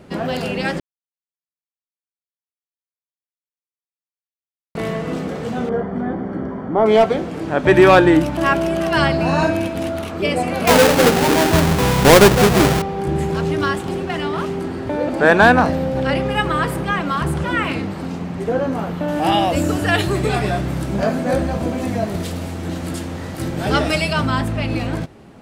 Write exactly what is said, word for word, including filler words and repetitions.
Malaria ma'am यहाँ पे happy Diwali. Happy Diwali. कैसी बहुत अच्छी थी। आपने मास्क नहीं पहना हुआ? पहना है ना। अरे मेरा मास्क कहाँ है? मास्क कहाँ है? इधर है मास्क। देखो सर अब मिलेगा। मास्क पहन लिया ना।